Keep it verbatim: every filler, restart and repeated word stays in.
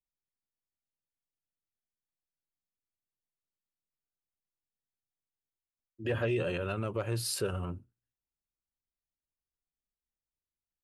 دي حقيقة، يعني أنا بحس